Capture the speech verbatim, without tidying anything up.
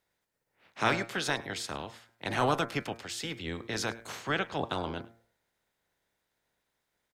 How you present yourself and how other people perceive you is a critical element